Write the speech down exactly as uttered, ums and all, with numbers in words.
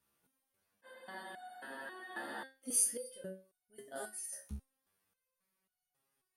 this letter with us.